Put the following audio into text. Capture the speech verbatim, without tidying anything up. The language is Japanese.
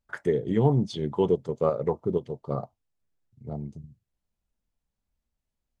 くて、よんじゅうごどとかろくどとか、なんで、